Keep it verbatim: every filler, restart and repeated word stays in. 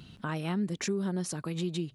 I am the true Hanasakwa Gigi.